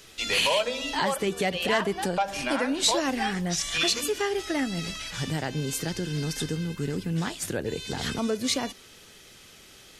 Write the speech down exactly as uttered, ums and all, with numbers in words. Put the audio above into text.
Asta e chiar prea de tot. E, domnișoara Ana, așa se fac reclamele. Dar administratorul nostru, domnul Gureu, e un maestru al reclamei. Am văzut și a...